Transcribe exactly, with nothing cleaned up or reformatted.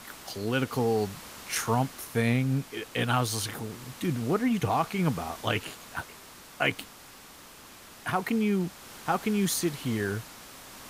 political Trump thing, and I was just like, dude, what are you talking about? Like, like, how can you, how can you sit here